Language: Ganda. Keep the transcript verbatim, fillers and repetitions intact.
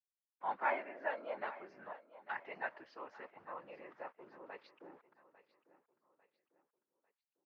ompayiriza nnyo ennaku zino ate nga tusoose kunoonyereza kuzuula kituufu.